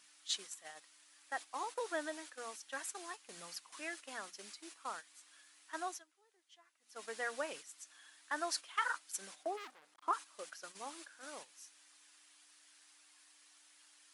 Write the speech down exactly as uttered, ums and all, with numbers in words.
she said, that all the women and girls dress alike in those queer gowns in two parts, and those embroidered jackets over their waists, and those caps and horrible pot hooks and long curls.